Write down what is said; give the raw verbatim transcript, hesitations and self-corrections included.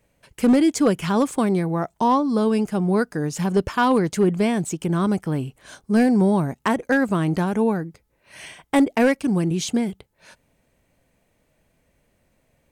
Committed to a California where all low-income workers have the power to advance economically. Learn more at irvine dot org. And Eric and Wendy Schmidt,